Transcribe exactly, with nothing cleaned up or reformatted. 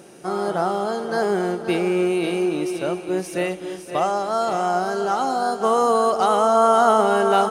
नबी सबसे बाला वो आला